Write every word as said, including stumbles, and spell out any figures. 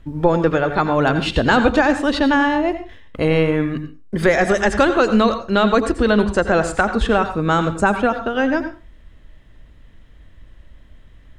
בואו נדבר על כמה העולם השתנה ב-תשע עשרה שנה האלה. ואז, אז קודם כל, נועה, בואי תספרי לנו קצת על הסטטוס שלך ומה המצב שלך כרגע.